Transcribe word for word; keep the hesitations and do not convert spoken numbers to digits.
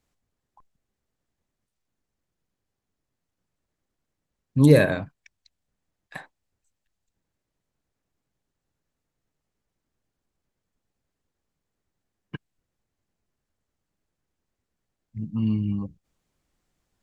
Iya, mm,